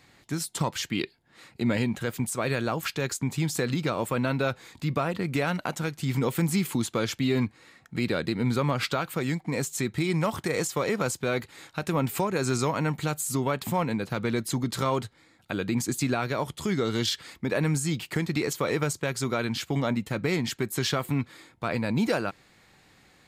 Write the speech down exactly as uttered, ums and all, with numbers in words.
Das Topspiel. Immerhin treffen zwei der laufstärksten Teams der Liga aufeinander, die beide gern attraktiven Offensivfußball spielen. Weder dem im Sommer stark verjüngten S C P noch der S V Elversberg hatte man vor der Saison einen Platz so weit vorn in der Tabelle zugetraut. Allerdings ist die Lage auch trügerisch. Mit einem Sieg könnte die S V Elversberg sogar den Sprung an die Tabellenspitze schaffen. Bei einer Niederlage